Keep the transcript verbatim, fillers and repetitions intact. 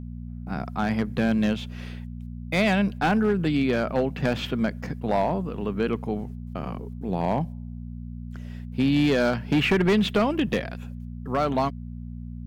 uh, I have done this. And under the uh, Old Testament law, the Levitical uh, law, he uh, he should have been stoned to death right along